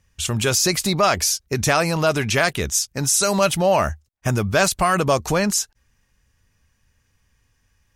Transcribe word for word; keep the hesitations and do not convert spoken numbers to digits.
from just sixty bucks, Italian leather jackets, and so much more. And the best part about Quince?